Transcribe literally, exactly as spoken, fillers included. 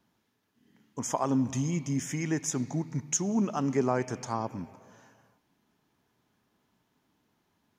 Und vor allem die, die viele zum guten Tun angeleitet haben.